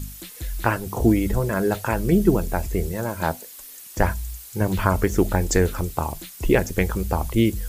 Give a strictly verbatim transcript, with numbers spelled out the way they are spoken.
การคุยเท่านั้นและการไม่ด่วนตัดสินเนี่ยแหละครับจะนำพาไปสู่การเจอคำตอบที่อาจจะเป็นคำตอบที่